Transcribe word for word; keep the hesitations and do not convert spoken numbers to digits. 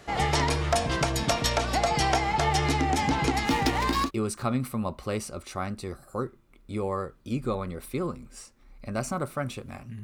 It was coming from a place of trying to hurt your ego and your feelings. And that's not a friendship, man.